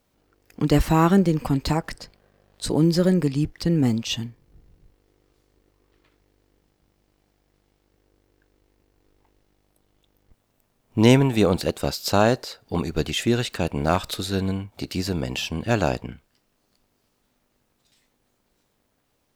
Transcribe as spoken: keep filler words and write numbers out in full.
und erfahren den Kontakt zu unseren geliebten Menschen. Nehmen wir uns etwas Zeit, um über die Schwierigkeiten nachzusinnen, die diese Menschen erleiden.